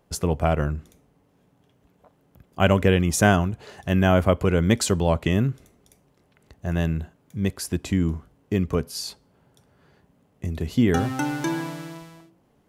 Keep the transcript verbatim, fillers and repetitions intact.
this little pattern. I don't get any sound. And now if I put a mixer block in and then mix the two inputs into here,